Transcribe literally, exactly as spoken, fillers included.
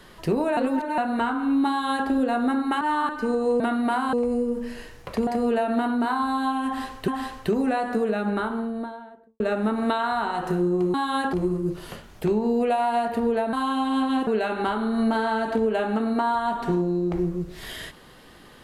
Tu la lu la mamma, tu la mamma, tu mamma, tu tu la mamma, tu tu la tu la mamma, tu la mamma, tu tu tu la tu la ma, tu la mamma, tu la mamma, tu